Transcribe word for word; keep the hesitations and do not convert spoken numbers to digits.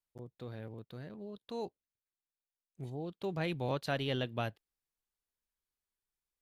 वो तो है, वो तो है, वो तो वो तो भाई बहुत सारी अलग बात।